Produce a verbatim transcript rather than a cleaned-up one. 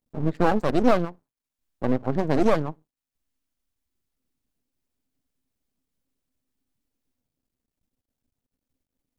L'année suivante, ça dégage. Hein. L'année prochaine, ça dégage. Hein.